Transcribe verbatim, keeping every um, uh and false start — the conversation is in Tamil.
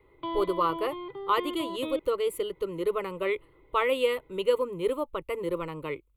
பொதுவாக, அதிக ஈவுத்தொகை செலுத்தும் நிறுவனங்கள் பழைய, மிகவும் நிறுவப்பட்ட நிறுவனங்கள்.